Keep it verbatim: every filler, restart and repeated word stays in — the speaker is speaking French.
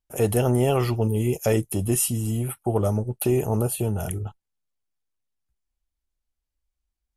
et dernière journée a été décisive pour la montée en National.